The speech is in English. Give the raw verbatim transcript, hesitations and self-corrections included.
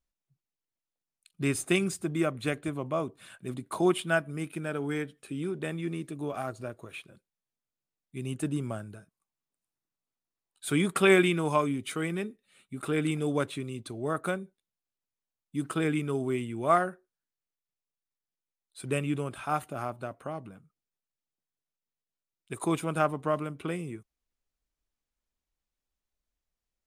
There's things to be objective about. If the coach not making that aware to you, then you need to go ask that question. You need to demand that. So you clearly know how you're training. You clearly know what you need to work on. You clearly know where you are. So then you don't have to have that problem. The coach won't have a problem playing you.